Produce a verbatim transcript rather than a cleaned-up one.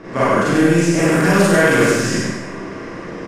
opportunities and for college graduates to